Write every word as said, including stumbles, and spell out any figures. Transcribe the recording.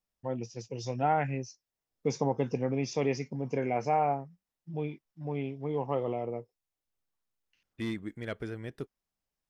como de los tres personajes, pues como que el tener una historia así como entrelazada, muy, muy, muy buen juego, la verdad. Y mira, pues a mí me tocó